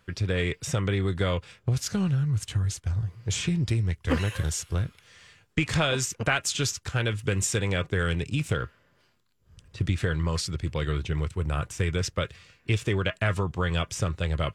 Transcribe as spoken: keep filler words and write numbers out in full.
today, somebody would go, what's going on with Tori Spelling? Is she and Dee McDermott going to split? Because that's just kind of been sitting out there in the ether. To be fair, and most of the people I go to the gym with would not say this, but if they were to ever bring up something about